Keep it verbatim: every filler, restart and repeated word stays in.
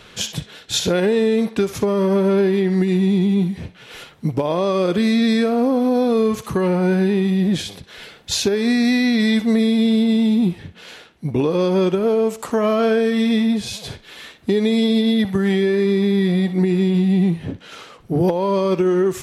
Sanctify me, body of Christ. Save me, blood of Christ. Inebriate me, water